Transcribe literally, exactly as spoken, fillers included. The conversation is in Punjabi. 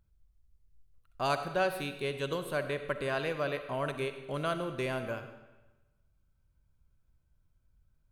ਆਖਦਾ ਸੀ ਕਿ ਜਦੋਂ ਸਾਡੇ ਪਟਿਆਲੇ ਵਾਲੇ ਆਉਣਗੇ ਉਨ੍ਹਾਂ ਨੂੰ ਦਿਆਂਗਾ.